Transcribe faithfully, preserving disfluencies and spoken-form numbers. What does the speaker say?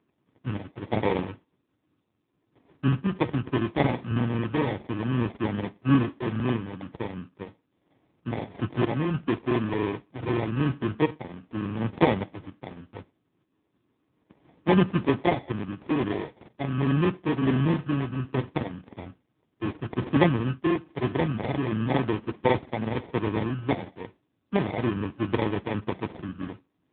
in altre parole. In tutta sincerità non ho idea se le mie siano più o meno di tanto, ma sicuramente quelle realmente importanti non sono così tante. La difficoltà, come dicevo, è nel metterle in ordine di importanza e effettivamente programmarle in modo che possano essere realizzate, magari nel più breve tempo possibile.